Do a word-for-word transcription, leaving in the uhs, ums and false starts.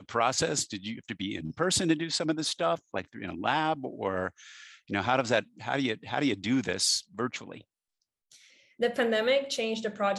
process? Did you have to be in person to do some of this stuff, like in a lab, or, you know, how does that, how do you, how do you do this virtually? The pandemic changed the project